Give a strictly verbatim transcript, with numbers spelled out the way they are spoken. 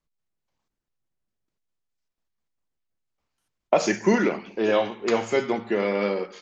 Ah, c'est cool. Et en, et en fait, donc, euh,